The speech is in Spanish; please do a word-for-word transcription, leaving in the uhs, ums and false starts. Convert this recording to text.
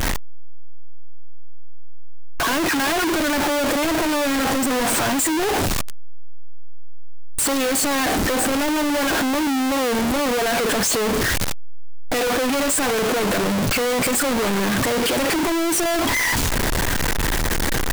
Ay, claro, pero la puedo creer como una cosa más fácil. Sí, esa que fue una muy buena, muy, muy, muy buena situación. Pero ¿qué quieres saber? Cuéntame, ¿qué, qué fue buena? ¿Quieres que comience?